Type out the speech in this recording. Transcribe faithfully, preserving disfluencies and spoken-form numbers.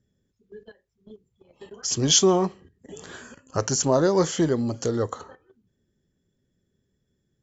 смешно. А ты смотрела фильм мотылек?